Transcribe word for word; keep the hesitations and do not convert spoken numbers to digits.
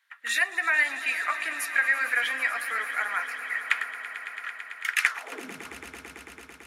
Rzędy maleńkich okien sprawiały wrażenie otworów armatnych.